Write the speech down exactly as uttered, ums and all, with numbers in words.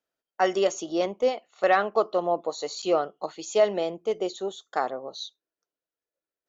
Al día siguiente, Franco tomó posesión oficialmente de sus cargos.